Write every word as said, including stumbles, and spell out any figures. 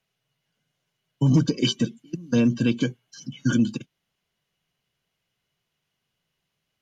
We moeten echter één lijn trekken gedurende de